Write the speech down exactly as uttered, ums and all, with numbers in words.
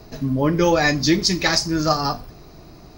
Mondo and Jinx and Cassidy are up.